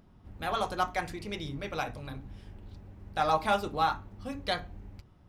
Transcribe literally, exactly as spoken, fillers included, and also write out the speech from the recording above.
แม้ว่าเราจะรับการทวีตที่ไม่ดีไม่เป็นไรตรงนั้นแต่เราแค่รู้สึกว่าเฮ้ยแก